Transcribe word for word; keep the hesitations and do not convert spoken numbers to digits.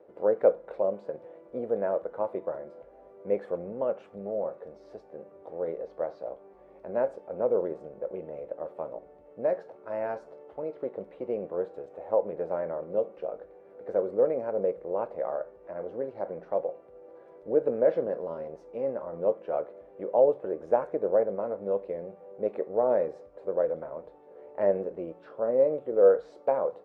break up clumps and even out the coffee grinds, makes for much more consistent, great espresso. And that's another reason that we made our funnel. Next, I asked twenty-three competing baristas to help me design our milk jug, because I was learning how to make latte art and I was really having trouble. With the measurement lines in our milk jug, you always put exactly the right amount of milk in, make it rise to the right amount, and the triangular spout